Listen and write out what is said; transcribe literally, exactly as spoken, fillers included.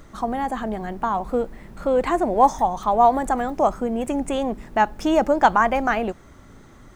เขาไม่น่าจะทำอย่างนั้นเปล่าคือคือถ้าสมมติว่าขอเขาว่ามันจะไม่ต้องตรวจคืนนี้จริงๆแบบพี่อย่าเพิ่งกลับบ้านได้ไหมหรือ